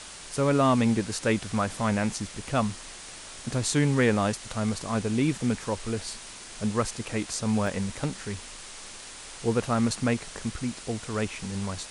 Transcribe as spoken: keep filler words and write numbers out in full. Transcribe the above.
So alarming did the state of my finances become, that I soon realised that I must either leave the metropolis and rusticate somewhere in the country, or that I must make a complete alteration in my